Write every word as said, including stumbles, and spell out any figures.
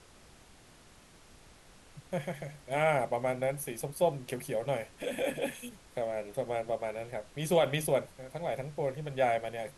อ่าประมาณนั้นสีส้มๆเขียวๆหน่อยประมาณประมาณประมาณนั้นครับมีส่วนมีส่วนทั้งหลายทั้งปวงที่บรรยายมาเนี่ย